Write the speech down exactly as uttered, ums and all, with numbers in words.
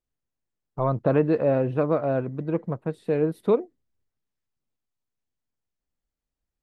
هو انت ريد آه، جافا آه، بيدروك ما فيهاش ريدستون؟